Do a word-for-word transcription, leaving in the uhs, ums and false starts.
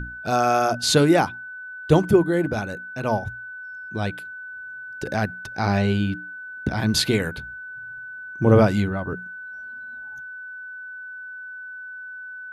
Uh, so yeah, don't feel great about it at all. Like, I, I, I'm scared. What about you, Robert?